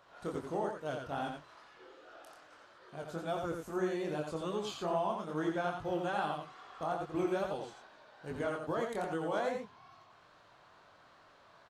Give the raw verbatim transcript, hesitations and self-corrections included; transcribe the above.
to the court that time. That's another three. That's a little strong, and the rebound pulled down by the Blue Devils. They've got a break underway.